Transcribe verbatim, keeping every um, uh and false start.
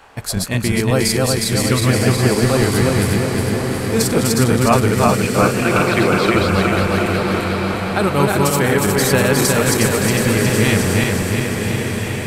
Access N B A license. You don't really play. This doesn't really bother me, but I don't know if it's fair if it says that again.